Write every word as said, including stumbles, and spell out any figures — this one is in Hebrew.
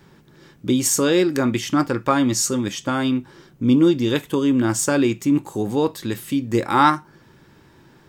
בישראל גם בשנת אלפיים עשרים ושתיים מינוי דירקטורים נעשה לעתים קרובות לפי דעה